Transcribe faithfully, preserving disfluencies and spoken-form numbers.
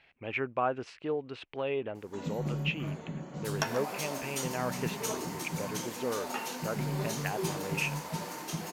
Measured by the skill displayed and the result achieved, there is no campaign in our history which better deserves study and admiration.